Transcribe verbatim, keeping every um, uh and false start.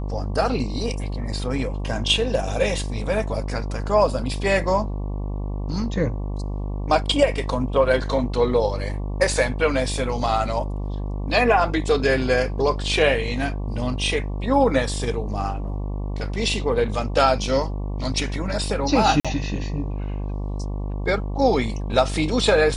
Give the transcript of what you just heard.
può andare lì e che ne so io, cancellare e scrivere qualche altra cosa. Mi spiego? Mm? Sì. Ma chi è che controlla il controllore? È sempre un essere umano. Nell'ambito del blockchain non c'è più un essere umano. Capisci qual è il vantaggio? Non c'è più un essere Sì, sì, umano. sì, sì, sì. Per cui la fiducia del